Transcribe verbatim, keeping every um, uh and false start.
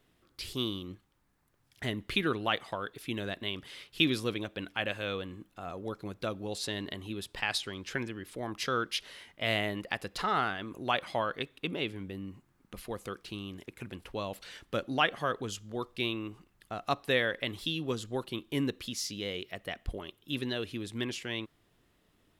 And Peter Leithart, if you know that name, he was living up in Idaho and uh, working with Doug Wilson, and he was pastoring Trinity Reformed Church. And at the time, Leithart, it, it may have even been before thirteen, it could have been twelve, but Leithart was working uh, up there, and he was working in the P C A at that point, even though he was ministering